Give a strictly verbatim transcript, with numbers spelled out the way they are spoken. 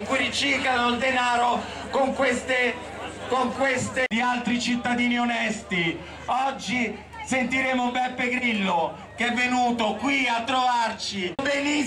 in cui riciclano il denaro con queste, con queste di altri cittadini onesti. Oggi sentiremo Beppe Grillo che è venuto qui a trovarci benissimo.